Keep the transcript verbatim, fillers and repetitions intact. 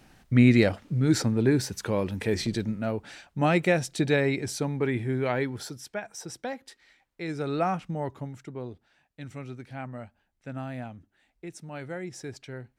media, Moose on the Loose it's called, in case you didn't know. My guest today is somebody who I suspect, suspect is a lot more comfortable in front of the camera than I am. It's my very sister,